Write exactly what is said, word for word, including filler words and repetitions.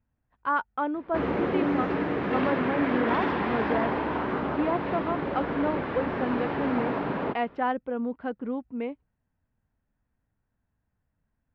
आ अनुपस्थितिसँ हमर मन निराश भऽ जायत, किएक तऽ हम एखनहु ओहि सङ्गठनमे एच आर प्रमुखक रूपमे